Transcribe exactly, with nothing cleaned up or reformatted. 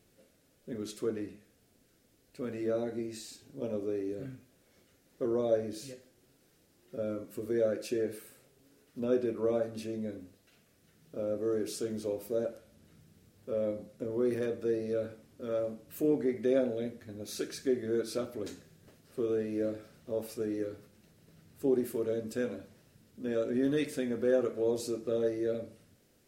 I think it was twenty, twenty Yargies, one of the uh, mm. arrays yep. um, for V H F. And they did ranging and uh, various things off that. Um, and we had the uh, uh, four gig downlink and a six gigahertz uplink for the uh, off the uh, forty foot antenna. Now the unique thing about it was that they uh,